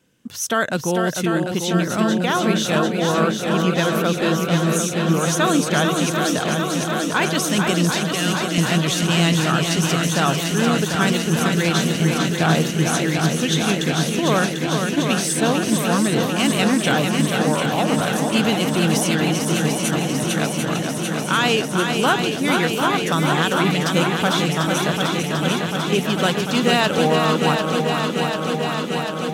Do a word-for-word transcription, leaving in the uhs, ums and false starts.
start a goal start to pitch in your own gallery show or give you better focus in your selling strategy for yourself. I just think getting to know and understand your artistic self through the kind of considerations and guides the series pushes you to explore could be so informative and energizing for all of us, even if doing a series is something to travel for. I would love to hear your thoughts on that, or even take questions on the subject if you'd like to do that or want to do that.